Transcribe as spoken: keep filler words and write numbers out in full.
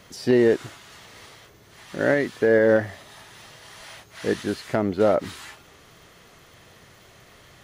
See it right there. It just comes up.